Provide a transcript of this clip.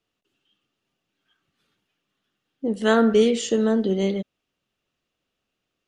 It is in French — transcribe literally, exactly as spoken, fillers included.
vingt B chemin de l'Aillerie